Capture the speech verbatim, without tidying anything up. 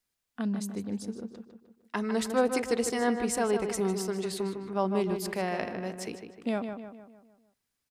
A nestydím sa za to. A množstvo vecí, ktoré ste nám písali, tak si myslím, že sú veľmi ľudské veci. Jo.